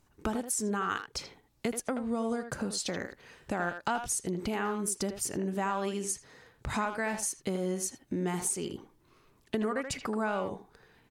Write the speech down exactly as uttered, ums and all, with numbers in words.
but it's not. It's a roller coaster. There are ups and downs, dips and valleys. Progress is messy. In order to grow,